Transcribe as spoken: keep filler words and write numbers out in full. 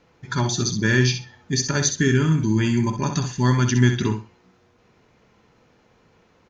calças bege está esperando em uma plataforma de metrô.